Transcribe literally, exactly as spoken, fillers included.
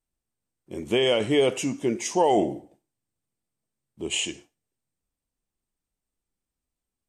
And they are here to control the ship.